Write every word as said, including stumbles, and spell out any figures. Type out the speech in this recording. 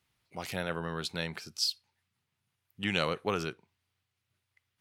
Why can't I never remember his name? Because it's, you know it. What is it?